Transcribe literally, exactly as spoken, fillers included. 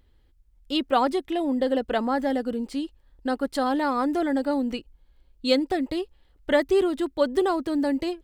ఈ ప్రాజెక్ట్లో ఉండగల ప్రమాదాల గురించి నాకు చాలా ఆందోళనగా ఉంది. ఎంతంటే, ప్రతిరోజూ పొద్దున అవుతోందంటే